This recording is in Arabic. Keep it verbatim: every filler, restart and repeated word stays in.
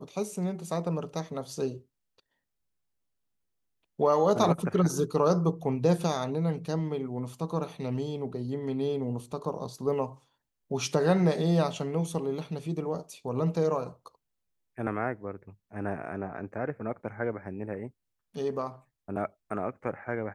وتحس ان انت ساعتها مرتاح نفسيا. واوقات على فكرة عندك الذكريات بتكون دافع عننا نكمل ونفتكر احنا مين وجايين منين ونفتكر اصلنا واشتغلنا ايه عشان نوصل للي احنا فيه دلوقتي. ولا انت ايه رأيك؟ انا معاك برضو. انا انا انت عارف انا اكتر حاجه بحن لها ايه؟ ايه بقى؟ انا انا اكتر حاجه